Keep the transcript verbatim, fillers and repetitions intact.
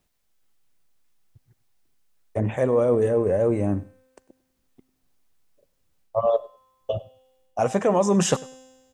كان حلو قوي قوي قوي يعني. اه، على فكره معظم الشخصيات